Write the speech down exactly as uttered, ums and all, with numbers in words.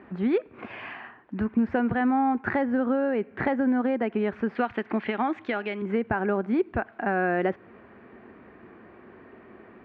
aujourd'hui. Donc nous sommes vraiment très heureux et très honorés d'accueillir ce soir cette conférence qui est organisée par l'Ordip, euh, la